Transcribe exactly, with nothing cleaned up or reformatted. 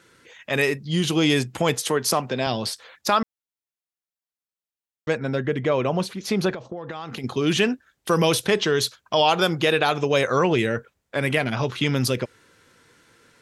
And it usually is points towards something else. Tommy, and then they're good to go. It almost seems like a foregone conclusion for most pitchers. A lot of them get it out of the way earlier. And again, I hope humans like